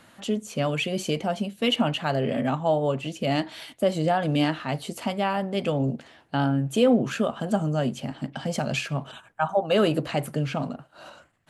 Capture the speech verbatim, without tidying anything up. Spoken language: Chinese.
之前我是一个协调性非常差的人，然后我之前在学校里面还去参加那种嗯街舞社，很早很早以前，很很小的时候，然后没有一个拍子跟上的。